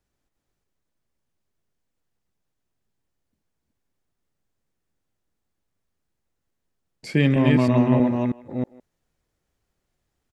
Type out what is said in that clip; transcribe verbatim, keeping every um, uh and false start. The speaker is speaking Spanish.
Sí, no, no, no, no, no, no.